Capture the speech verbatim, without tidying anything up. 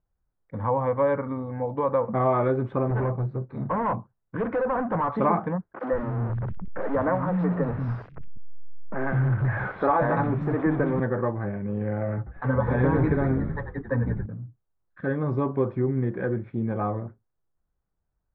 الهوا هيغير الموضوع دوت. اه لازم صالة مغلقة بالظبط آه. اه غير كده بقى انت ما فيش بصراحة اهتمام. يعني انا حاسس التنس بصراحة انت يعني حمستني جدا ان انا اجربها يعني آه، انا بحبها خلينا كده جدا ن- جدا جدا جدا. خلينا نظبط يوم نتقابل فيه نلعبها.